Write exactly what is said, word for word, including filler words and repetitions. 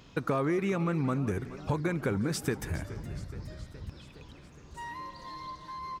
कावेरी अम्मन मंदिर होगनकल में स्थित है।